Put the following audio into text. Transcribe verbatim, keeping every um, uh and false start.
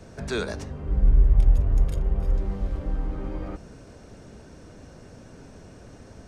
Tőled.